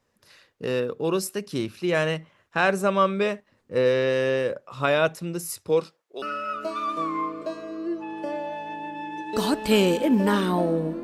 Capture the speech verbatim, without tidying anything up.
Ee, orası da keyifli. Yani her zaman bir e, hayatımda spor Có thể nào